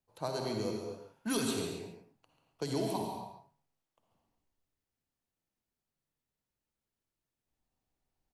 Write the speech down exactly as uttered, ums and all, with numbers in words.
他的这个热情和友好。